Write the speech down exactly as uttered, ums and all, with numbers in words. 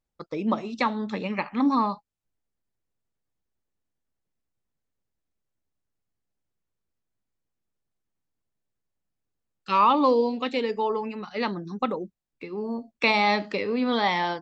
tỉ mỉ trong thời gian rảnh lắm ha. Có luôn, có chơi Lego luôn, nhưng mà ý là mình không có đủ kiểu ca kiểu như là